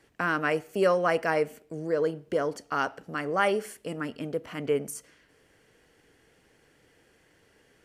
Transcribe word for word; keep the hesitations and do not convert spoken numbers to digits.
Um, I feel like I've really built up my life and my independence